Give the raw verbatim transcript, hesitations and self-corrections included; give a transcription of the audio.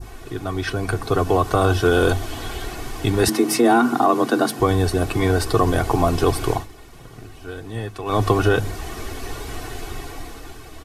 Jedna myšlienka, ktorá bola tá, že investícia, alebo teda spojenie s nejakým investorom je ako manželstvo. Že nie je to len o tom, že